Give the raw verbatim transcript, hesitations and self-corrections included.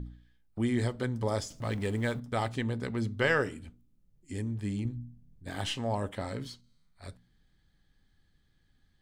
we have been blessed by getting a document that was buried in the National Archives